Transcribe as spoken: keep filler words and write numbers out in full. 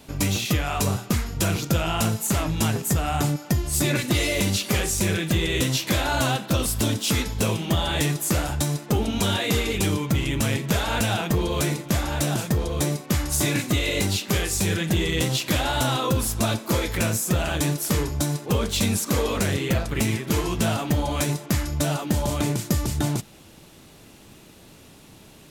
Обещала дождаться мальца. Сердечко, сердечко, то стучит, то мается у моей любимой, дорогой, дорогой. Сердечко, сердечко, успокой красавицу, очень скоро я приду домой, домой.